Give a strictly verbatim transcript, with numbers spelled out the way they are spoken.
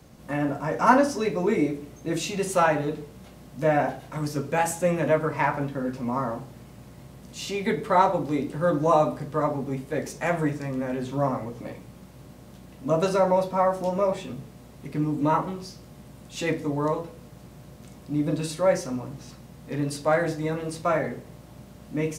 And I honestly believe if she decided that I was the best thing that ever happened to her tomorrow, she could probably, her love could probably fix everything that is wrong with me. Love is our most powerful emotion. It can move mountains, shape the world, and even destroy someone's. It inspires the uninspired, makes